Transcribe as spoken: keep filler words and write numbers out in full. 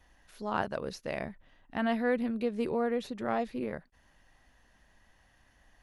fly that was there, and I heard him give the order to drive here.